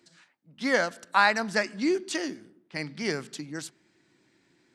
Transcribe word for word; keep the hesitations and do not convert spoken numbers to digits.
gift items that you too can give to your spouse.